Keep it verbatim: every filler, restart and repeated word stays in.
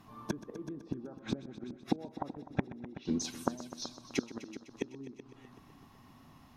This agency represented four participating nations: France, Germany, Italy,